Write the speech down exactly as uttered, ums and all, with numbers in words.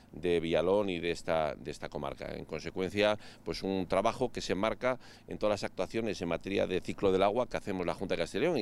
de Villalón y de esta, de esta comarca. En consecuencia, pues un trabajo que se enmarca en todas las actuaciones en materia de ciclo del agua que hacemos la Junta de Castilla y León.